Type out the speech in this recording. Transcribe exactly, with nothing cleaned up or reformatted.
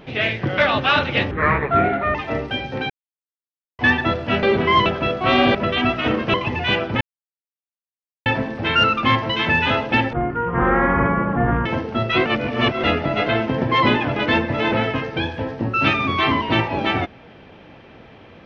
Okay, we're all about to get cannibal.